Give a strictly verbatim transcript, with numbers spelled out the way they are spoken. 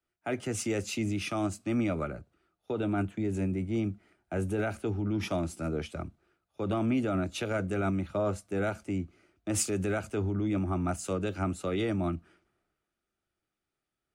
هر کسی از چیزی شانس نمی آورد. خود من توی زندگیم از درخت هلو شانس نداشتم. خدا می داند چقدر دلم می خواست درختی مثل درخت هلوی محمد صادق همسایه من